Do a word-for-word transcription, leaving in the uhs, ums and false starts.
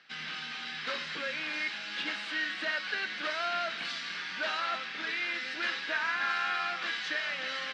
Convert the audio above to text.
The bleed kisses at the throat, the bleeds without a chance.